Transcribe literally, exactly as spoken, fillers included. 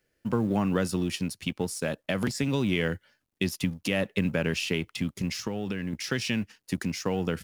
number one resolutions people set every single year is to get in better shape, to control their nutrition, to control their